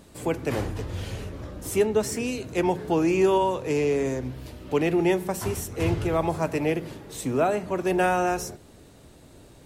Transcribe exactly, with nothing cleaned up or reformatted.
fuertemente. Siendo así, hemos podido eh, poner un énfasis en que vamos a tener ciudades ordenadas,